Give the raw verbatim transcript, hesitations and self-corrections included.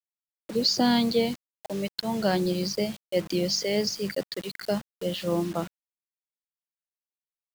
rusange ku mitunganyirize ya diyosezi gatolika ya jomba